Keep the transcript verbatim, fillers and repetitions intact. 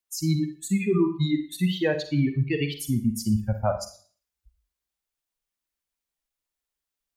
Medizin, Psychologie, Psychiatrie und Gerichtsmedizin verfasst.